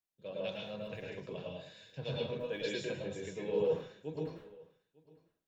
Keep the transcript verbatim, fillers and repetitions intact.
がなくなったりとか、高くなったりしてたんですけど、僕